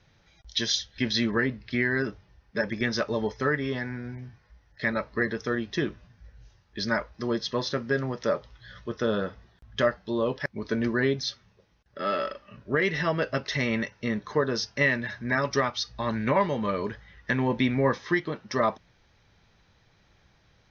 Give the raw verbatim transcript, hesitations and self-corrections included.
just gives you raid gear that begins at level thirty and can upgrade to thirty-two. Isn't that the way it's supposed to have been with the with the Dark Below with the new raids? Uh, raid helmet obtained in Korda's End now drops on normal mode and will be more frequent drop.